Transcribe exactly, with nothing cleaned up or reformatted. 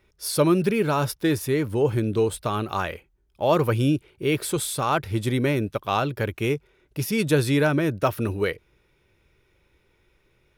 سمندری راستے سے وہ ہندوستان آئے اور وہیں ایک سو ساٹھ ہجری میں انتقال کر کے کسی جزیرہ میں دفن ہوئے۔